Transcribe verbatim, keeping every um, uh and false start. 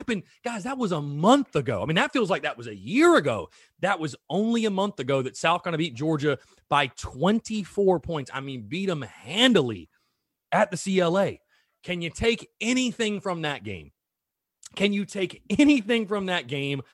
happened, guys, that was a month ago. I mean, that feels like that was a year ago. That was only a month ago that South Carolina beat Georgia by twenty-four points. I mean, beat them handily at the C L A. Can you take anything from that game? Can you take anything from that game